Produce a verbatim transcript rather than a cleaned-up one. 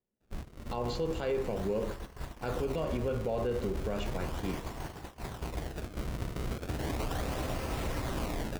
I was so tired from work, I could not even bother to brush my teeth.